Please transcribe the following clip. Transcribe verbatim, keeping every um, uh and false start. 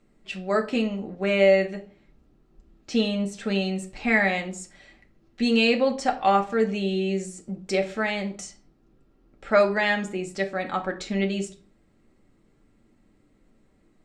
working with teens, tweens, parents, being able to offer these different programs, these different opportunities